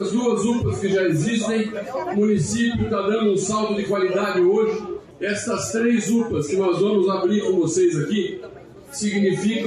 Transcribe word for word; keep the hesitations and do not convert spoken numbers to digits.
As duas U P As que já existem, o município está dando um salto de qualidade hoje. Estas três U P As que nós vamos abrir com vocês aqui significam